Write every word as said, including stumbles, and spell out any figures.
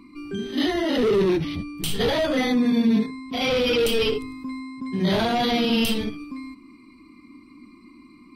Six, seven, eight, nine.